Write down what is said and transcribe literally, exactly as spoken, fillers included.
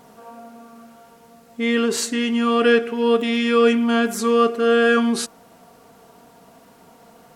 Il Signore tuo Dio in mezzo a te è un